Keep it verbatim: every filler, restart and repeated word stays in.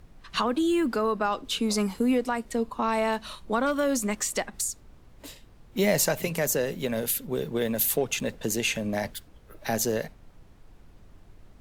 How do you go about choosing who you'd like to acquire? What are those next steps? Yes, I think as a, you know, we're, we're in a fortunate position that as a